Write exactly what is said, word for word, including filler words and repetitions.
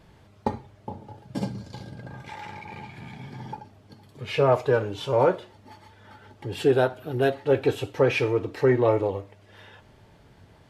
the shaft down inside. You see that, and that, that gets the pressure with the preload on it.